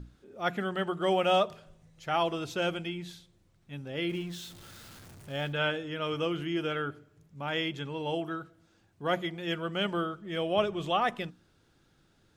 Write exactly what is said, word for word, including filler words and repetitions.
I can remember growing up, child of the seventies, in the eighties, and, uh, you know, those of you that are my age and a little older, recognize and remember, you know, what it was like. And